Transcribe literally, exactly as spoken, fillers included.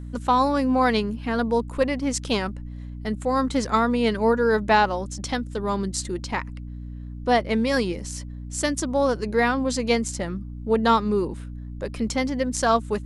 The following morning, Hannibal quitted his camp and formed his army in order of battle to tempt the Romans to attack. But Aemilius, sensible that the ground was against him, would not move, but contented himself with